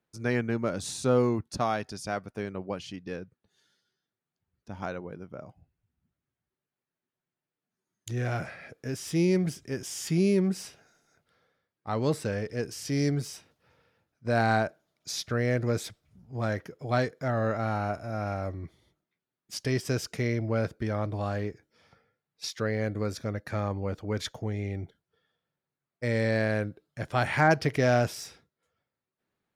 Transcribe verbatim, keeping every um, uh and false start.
Naonuma is so tied to Savathun of what she did to hide away the veil. Yeah, it seems, it seems, I will say, it seems that Strand was like light or uh, um, Stasis came with Beyond Light. Strand was going to come with Witch Queen. And if I had to guess,